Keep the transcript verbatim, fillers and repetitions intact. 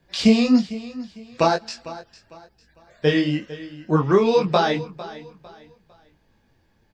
king, but they were ruled by